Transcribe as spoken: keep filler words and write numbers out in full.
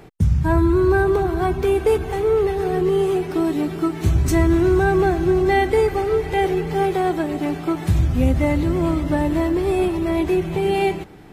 ఎదలు బలమే నడిపే